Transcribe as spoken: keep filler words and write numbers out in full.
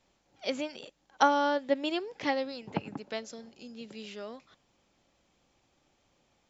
as in uh the minimum calorie intake depends on individual